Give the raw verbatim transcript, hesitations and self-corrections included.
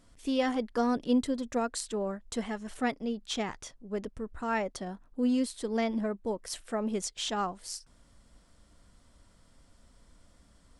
Thea had gone into the drugstore to have a friendly chat with the proprietor who used to lend her books from his shelves.